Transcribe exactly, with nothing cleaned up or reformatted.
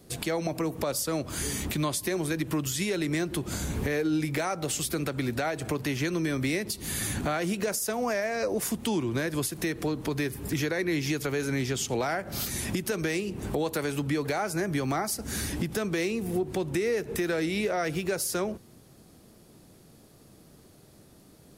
que é uma preocupação que nós temos, né, de produzir alimento é, ligado à sustentabilidade, protegendo o meio ambiente. A irrigação é o futuro, né, de você ter, poder gerar energia através da energia solar e também, ou através do biogás, né, biomassa, e também poder ter aí a irrigação